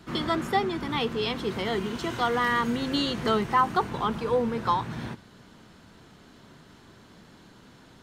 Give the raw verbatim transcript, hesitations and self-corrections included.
Cái gân xếp như thế này thì em chỉ thấy ở những chiếc Corolla Mini đời cao cấp của Onkyo mới có.